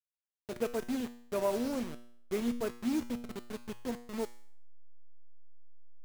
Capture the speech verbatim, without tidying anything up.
когда побили Гаваоне, и они побиты были Христом.